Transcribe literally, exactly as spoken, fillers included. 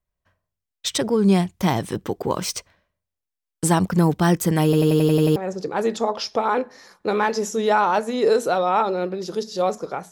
Szczególnie tę wypukłość. Zamknął palce na jej... Das mit dem Assi-Talk sparen. Und dann meinte ich so, ja, Assi ist aber... Und dann bin ich richtig ausgerastet.